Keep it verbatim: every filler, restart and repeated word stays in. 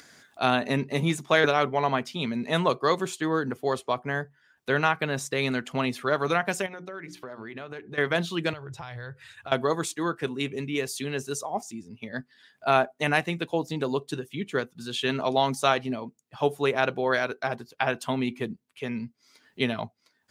Uh, and, and he's a player that I would want on my team. And, and look, Grover Stewart and DeForest Buckner, they're not going to stay in their twenties forever. They're not going to stay in their thirties forever. You know, they're, they're eventually going to retire. Uh, Grover Stewart could leave Indy as soon as this offseason here. Uh, and I think the Colts need to look to the future at the position alongside, you know, hopefully Adebawore, Ad, Ad, Adetomiwa could, can, you know,